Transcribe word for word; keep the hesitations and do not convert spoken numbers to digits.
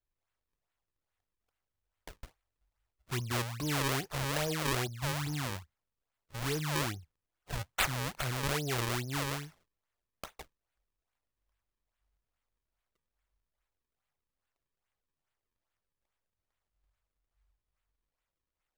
òdòdó aláwọ̀ búlúù, yẹ́lò àti aláwọ̀ ewé.